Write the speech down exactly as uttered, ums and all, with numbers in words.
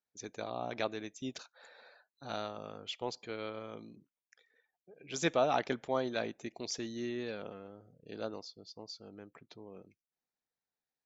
et cetera, garder les titres. Euh, je pense que je sais pas à quel point il a été conseillé, euh, et là dans ce sens, euh, même plutôt, euh,